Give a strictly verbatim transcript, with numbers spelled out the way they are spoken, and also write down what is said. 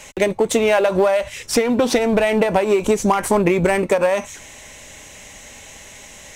लेकिन कुछ नहीं अलग हुआ है, सेम टू सेम ब्रांड है भाई, एक ही स्मार्टफोन रीब्रांड कर रहा है।